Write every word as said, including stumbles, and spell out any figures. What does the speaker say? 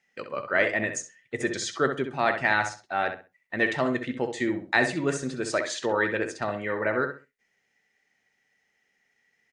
book, right? And it's it's a descriptive podcast, uh, and they're telling the people to, as you listen to this like story that it's telling you or whatever,